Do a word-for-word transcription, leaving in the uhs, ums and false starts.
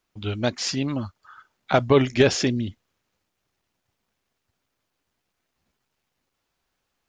de Maxime Abolgassemi.